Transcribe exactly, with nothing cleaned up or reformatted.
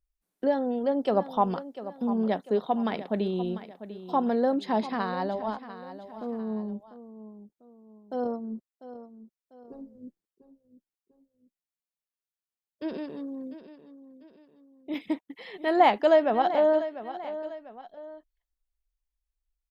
เรื่องเรื่องเกี่ยวกับคอมอ่ะอืมอยากซื้อคอมใหม่พอดีคอมมันเริ่มช้าๆแล้วอ่ะเออเอออืมอืมอืมอืมนั่นแหละก็เลยแบบว่าเออ